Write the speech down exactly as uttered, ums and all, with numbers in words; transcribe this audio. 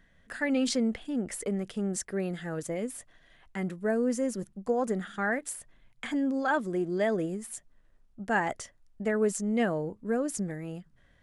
carnation pinks in the king's greenhouses, and roses with golden hearts, and lovely lilies. But there was no rosemary.